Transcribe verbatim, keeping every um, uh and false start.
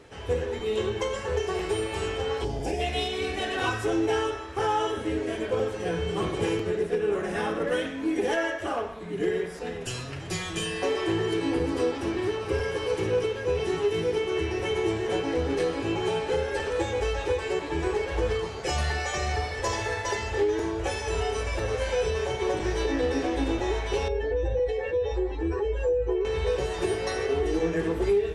Never forget